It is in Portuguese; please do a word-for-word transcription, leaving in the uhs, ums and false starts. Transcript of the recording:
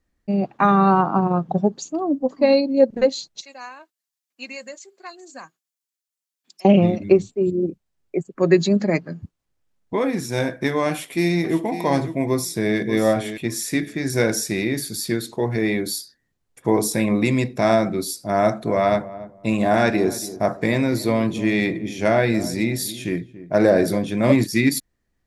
é, a, a corrupção, porque iria deix- tirar, iria descentralizar é, Sim. esse, esse poder de entrega. Pois é, eu acho que eu concordo com você. Eu acho que se fizesse isso, se os Correios fossem limitados a atuar em áreas apenas onde já existe, aliás, onde não existe